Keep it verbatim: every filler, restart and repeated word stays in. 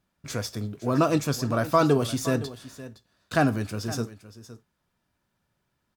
interesting. Well, not interesting, but I found it what she said kind of interesting. It says,